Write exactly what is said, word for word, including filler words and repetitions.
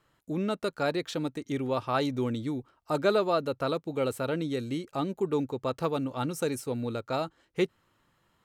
ಉನ್ನತ ಕಾರ್ಯಕ್ಷಮತೆ ಇರುವ ಹಾಯಿದೋಣಿಯು ಅಗಲವಾದ ತಲಪುಗಳ ಸರಣಿಯಲ್ಲಿ ಅಂಕು ಡೊಂಕು ಪಥವನ್ನು ಅನುಸರಿಸುವ ಮೂಲಕ ಹೆಚ್ಚು